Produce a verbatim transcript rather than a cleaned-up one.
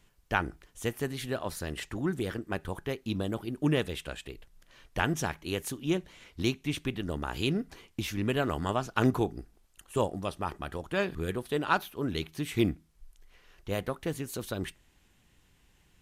Dann setzt er sich wieder auf seinen Stuhl, während meine Tochter immer noch in Unterwäsche da steht. Dann sagt er zu ihr, leg dich bitte nochmal hin, ich will mir da nochmal was angucken. So, und was macht meine Tochter? Hört auf den Arzt und legt sich hin. Der Herr Doktor sitzt auf seinem Stuhl